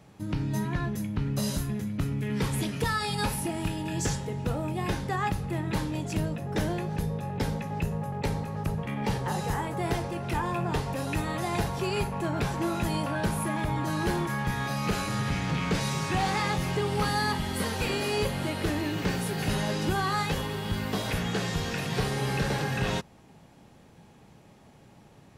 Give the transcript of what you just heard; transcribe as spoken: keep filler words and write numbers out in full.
世界のせいにしてぼやだった未熟あがいてけ変わったならきっと乗り越せる Breath は過ぎてく Sky Line